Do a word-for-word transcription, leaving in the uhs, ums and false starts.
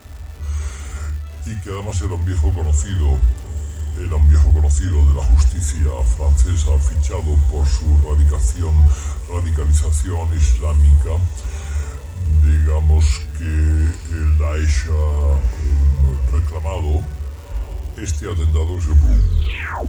Y que además era un viejo conocido, era un viejo conocido de la justicia francesa, fichado por su radicación, radicalización islámica. Digamos que el Daesh ha reclamado este atentado.